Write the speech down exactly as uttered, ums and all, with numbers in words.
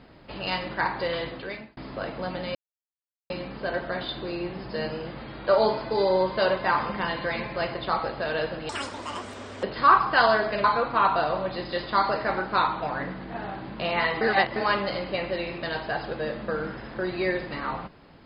handcrafted drinks like lemonades that are fresh squeezed, and the old school soda fountain kind of drinks like the chocolate sodas. And the, the top seller is going to be Choco Popo, which is just chocolate covered popcorn. And everyone in Kansas City has been obsessed with it for, for years now.